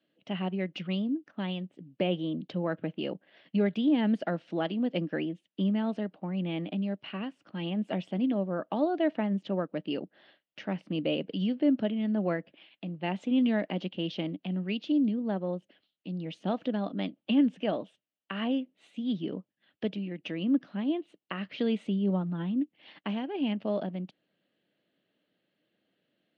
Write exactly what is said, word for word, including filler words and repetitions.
To have your dream clients begging to work with you. Your D Ms are flooding with inquiries, emails are pouring in, and your past clients are sending over all of their friends to work with you. Trust me, babe, you've been putting in the work, investing in your education, and reaching new levels in your self development and skills. I see you. But do your dream clients actually see you online? I have a handful of